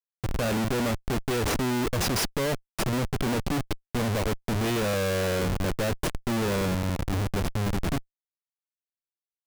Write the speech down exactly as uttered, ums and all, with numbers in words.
Ça lui donne un côté assez, assez sport, c'est bien automatique, et on va retrouver euh, la date et euh,